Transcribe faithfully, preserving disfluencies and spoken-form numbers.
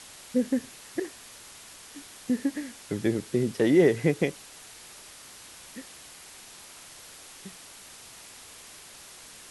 Fifty fifty चाहिए।